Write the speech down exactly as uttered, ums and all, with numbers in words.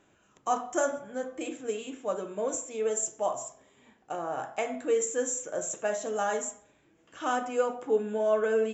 Alternatively, for the most serious sports, uh, N Q U I S S uh, specialized cardiopulmonary